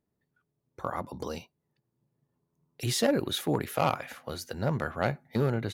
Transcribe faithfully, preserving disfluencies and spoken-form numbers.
Probably. He said it was forty-five was the number, right? He wanted us